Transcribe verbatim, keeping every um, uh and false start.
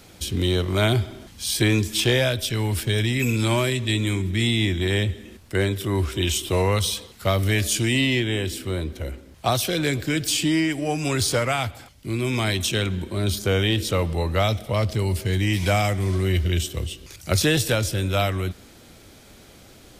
Smirna sunt ceea ce oferim noi din iubire pentru Hristos ca vețuire sfântă. Astfel încât și omul sărac, nu numai cel înstărit sau bogat, poate oferi darul lui Hristos. Acestea sunt darurile.